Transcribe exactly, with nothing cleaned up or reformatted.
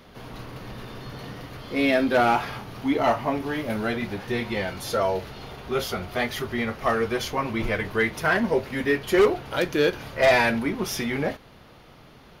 And uh, we are hungry and ready to dig in. So listen, thanks for being a part of this one. We had a great time. Hope you did too. I did. And we will see you next.